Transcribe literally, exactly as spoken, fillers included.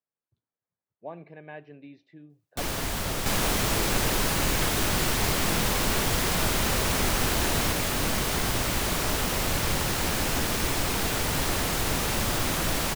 One can imagine these two